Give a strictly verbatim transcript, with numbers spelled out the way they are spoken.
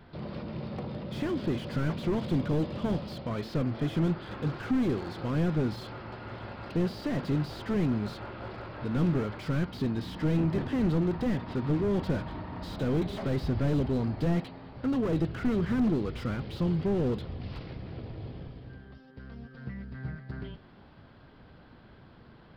Shellfish traps are often called pots by some fishermen and creels by others. They are set in strings. The number of traps in the string depends on the depth of the water, stowage space available on deck, and the way the crew handle the traps on board.